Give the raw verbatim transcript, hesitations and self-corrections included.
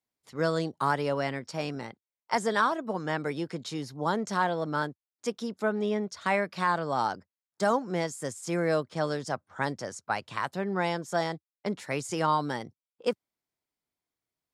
thrilling audio entertainment. As an Audible member, you could choose one title a month to keep from the entire catalog. Don't miss The Serial Killer's Apprentice by Katherine Ramsland and Tracy Ullman.